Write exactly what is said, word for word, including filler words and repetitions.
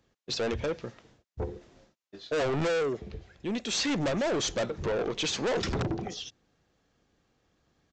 Is there any paper? Yes. Oh no! You need to save my mouse pad, bro. Just roll.